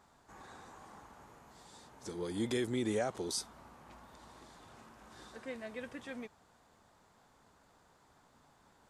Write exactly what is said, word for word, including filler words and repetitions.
So, well, you gave me the apples. Okay, now get a picture of me.